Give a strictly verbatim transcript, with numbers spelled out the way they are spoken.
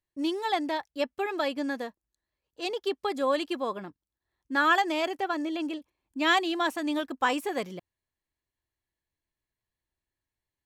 നിങ്ങൾ എന്താ എപ്പഴും വൈകുന്നത്? എനിക്ക് ഇപ്പൊ ജോലിക്ക് പോകണം! നാളെ നേരത്തെ വന്നില്ലെങ്കിൽ ഞാൻ ഈ മാസം നിങ്ങൾക്ക് പൈസ തരില്ല.